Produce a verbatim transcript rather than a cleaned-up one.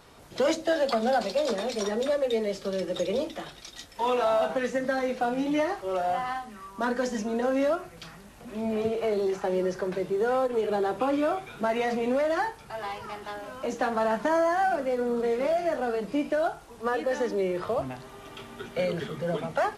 Todo esto es de cuando era pequeña, ¿eh? Que ya a mí ya me viene esto desde pequeñita. Hola. Os presento a mi familia. Hola. Marcos es mi novio. Mi, él también es competidor, mi gran apoyo. María es mi nuera. Hola, encantado. Está embarazada de un bebé, de Robertito. Marcos es mi hijo, el futuro papá.